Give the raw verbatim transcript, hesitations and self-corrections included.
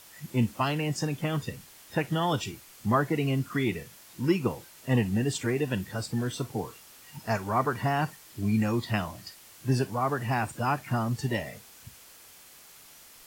in finance and accounting, technology, marketing and creative, legal, and administrative and customer support. At Robert Half, we know talent. Visit robert half dot com today.